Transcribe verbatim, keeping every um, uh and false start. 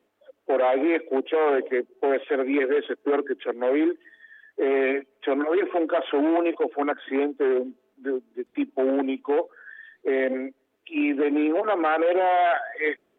por ahí he escuchado de que puede ser diez veces peor que Chernobyl. Eh, Chernobyl fue un caso único, fue un accidente de, de, de tipo único, eh, y de ninguna manera es